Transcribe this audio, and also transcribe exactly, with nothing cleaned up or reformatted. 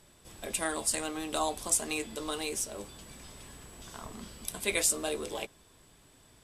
Eternal Sailor Moon doll, plus I need the money, so um, I figure somebody would like